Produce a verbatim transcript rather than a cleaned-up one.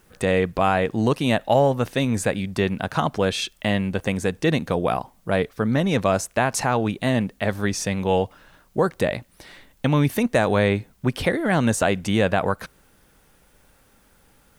day by looking at all the things that you didn't accomplish and the things that didn't go well, right? For many of us, that's how we end every single workday. And when we think that way, we carry around this idea that we're